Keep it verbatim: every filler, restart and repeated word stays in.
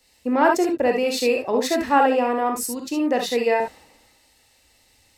हिमाचल् प्रदेशे औषधालयानां सूचीं दर्शय।